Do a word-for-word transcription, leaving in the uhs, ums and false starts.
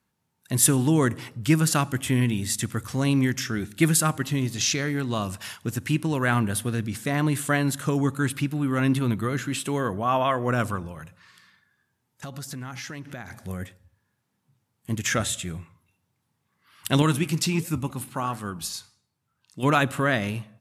And so, Lord, give us opportunities to proclaim your truth. Give us opportunities to share your love with the people around us, whether it be family, friends, coworkers, people we run into in the grocery store or Wawa or whatever, Lord. Help us to not shrink back, Lord, and to trust you. And Lord, as we continue through the book of Proverbs, Lord, I pray